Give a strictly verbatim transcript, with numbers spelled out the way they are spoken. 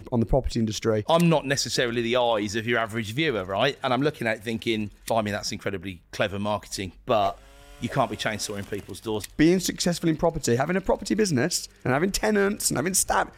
on the property industry. I'm not necessarily the eyes of your average viewer, right? And I'm looking at it thinking, I mean, that's incredibly clever marketing, but you can't be chainsawing people's doors. Being successful in property, having a property business and having tenants and having staff,